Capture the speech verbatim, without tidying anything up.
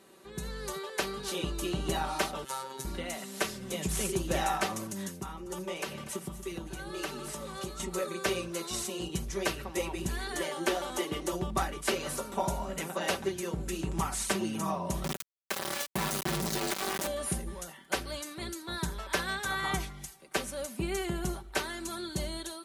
Cheeky, y'all. M C, y'all. I'm the man to fulfill your needs. Get you everything that you see in your dream, baby. Let nothing and nobody tear us apart. And forever you'll be my sweetheart.